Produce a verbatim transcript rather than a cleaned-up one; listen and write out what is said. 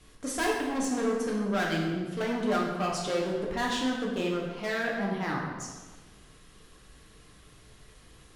The sight of Miss Middleton running inflamed young Crossjay with the passion of the game of hare and hounds.